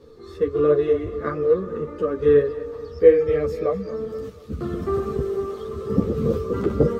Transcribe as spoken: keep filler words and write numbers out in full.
সেগুলোরই আঙুল একটু আগে পেরে নিয়ে আসলাম।